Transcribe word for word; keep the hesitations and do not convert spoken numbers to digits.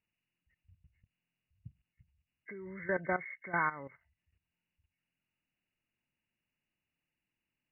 Ты уже достал!